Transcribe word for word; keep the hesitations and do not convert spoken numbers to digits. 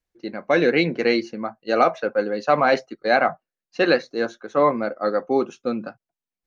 palju ringi reisima ja lapsepõlv jäi sama hästi kui ära. Sellest ei oska Soomer aga puudust tunda.